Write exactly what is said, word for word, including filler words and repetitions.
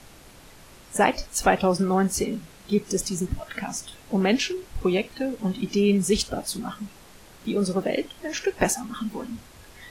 Seit zweitausendneunzehn gibt es diesen Podcast, um Menschen, Projekte und Ideen sichtbar zu machen, die unsere Welt ein Stück besser machen wollen.